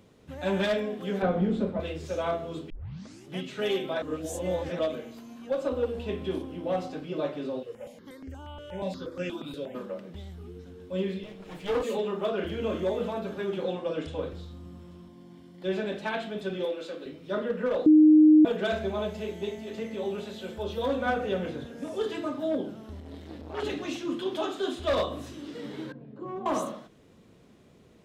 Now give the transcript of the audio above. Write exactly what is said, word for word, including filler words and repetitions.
And then you have Yusuf alayhi salam, who's betrayed by all his brothers. What's a little kid do? He wants to be like his older brother. He wants to play with his older brothers. When you, if you're the older brother, you know you always want to play with your older brother's toys. There's an attachment to the older sibling. Younger girls, they want to dress, they want to take, they take the older sister's clothes. You're always mad at the younger sister. You always take my clothes. You always take my shoes. Don't touch this stuff. Come on.